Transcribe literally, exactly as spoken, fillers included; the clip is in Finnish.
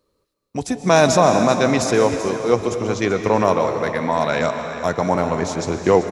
Mutta sitten mä en saanut, mä en tiedä missä johtuu, johtuisiko se siitä, että Ronaldo alkoi tekemään maaleja ja aika monella vissiin se joukko